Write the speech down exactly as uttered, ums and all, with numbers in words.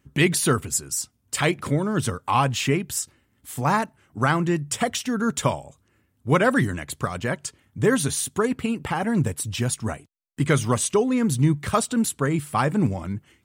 Big surfaces, tight corners, or odd shapes, flat, rounded, textured, or tall. Whatever your next project, there's a spray paint pattern that's just right. Because Rust-Oleum's new Custom Spray five in one